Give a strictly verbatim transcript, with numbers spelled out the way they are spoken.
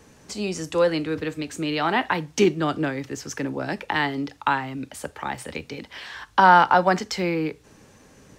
to use as doily and do a bit of mixed media on it. I did not know if this was going to work, and I'm surprised that it did. Uh, I wanted to